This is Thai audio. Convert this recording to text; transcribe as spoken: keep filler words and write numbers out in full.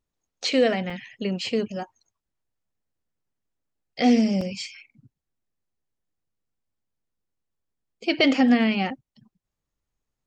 ชื่ออะไรนะลืมชื่อไปละเออที่เป็นทนายอ่ะ